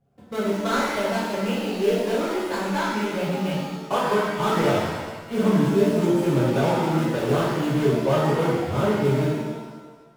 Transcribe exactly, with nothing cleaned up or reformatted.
उत्पाद पैदा करने के लिए जरूरी सहायता मिल रही है। अब वक्त आ गया कि हम विशेष रूप से महिलाओं के लिए तैयार किए गए उत्पादों पर ध्यान केंद्रित